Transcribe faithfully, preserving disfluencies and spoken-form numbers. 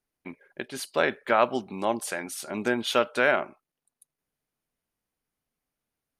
It displayed garbled nonsense and then shut down.